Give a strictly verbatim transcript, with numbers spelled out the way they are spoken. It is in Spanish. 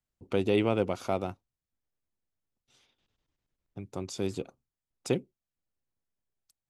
Pues ya iba de bajada. Entonces ya. ¿Sí?